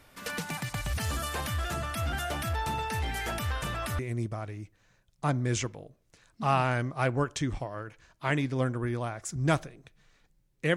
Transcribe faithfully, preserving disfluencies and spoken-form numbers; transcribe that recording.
Anybody, I'm miserable. Mm-hmm. I'm, I work too hard. I need to learn to relax. Nothing.